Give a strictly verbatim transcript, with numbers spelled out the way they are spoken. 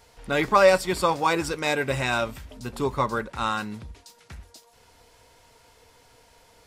Now you're probably asking yourself, why does it matter to have the tool cupboard on